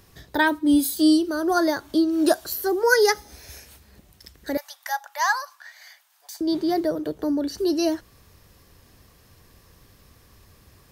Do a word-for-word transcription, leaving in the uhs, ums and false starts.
transmisi manual yang injak semua ya. Ada tiga pedal. Di sini dia ada untuk tombol, di sini aja ya.